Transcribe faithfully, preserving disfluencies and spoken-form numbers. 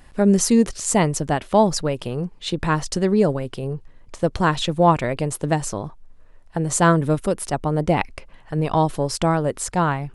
From the soothed sense of that false waking, she passed to the real waking, to the plash of water against the vessel, and the sound of a footstep on the deck, and the awful starlit sky.